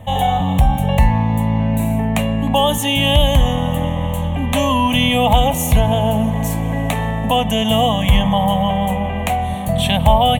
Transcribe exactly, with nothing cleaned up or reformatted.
بازی دوری و حسرت با دلای ما چه ها